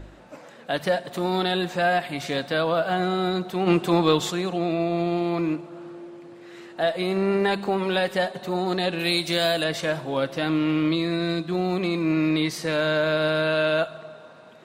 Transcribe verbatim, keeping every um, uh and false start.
أتأتون الفاحشة وأنتم تبصرون أئنكم لتأتون الرجال شهوة من دون النساء